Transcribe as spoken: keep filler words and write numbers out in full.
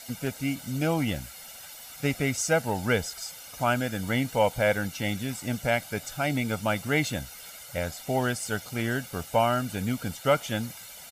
fifty million. They face several risks. Climate and rainfall pattern changes impact the timing of migration. As forests are cleared for farms and new construction,